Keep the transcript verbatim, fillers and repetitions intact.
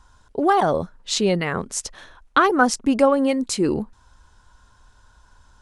"Well," she announced, "I must be going in too."